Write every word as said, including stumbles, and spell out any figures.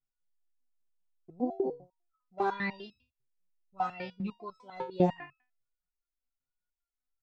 โอ้ why why ยูโกสลาเวียค่ะ